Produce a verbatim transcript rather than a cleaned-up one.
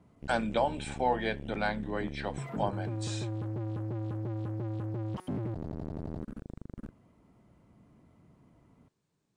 And don't forget the language of omens.